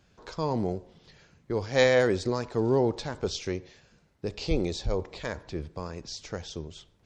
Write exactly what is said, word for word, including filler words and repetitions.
Carmel, your hair is like a royal tapestry. The king is held captive by its trestles.